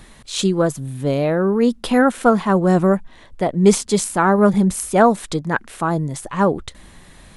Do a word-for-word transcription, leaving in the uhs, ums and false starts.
She was very careful, however, that Mister Sorrel himself did not find this out.